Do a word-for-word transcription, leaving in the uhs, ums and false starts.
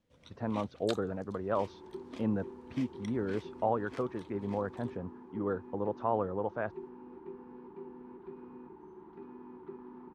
to ten months older than everybody else in the peak years. All your coaches gave you more attention. You were a little taller, a little faster.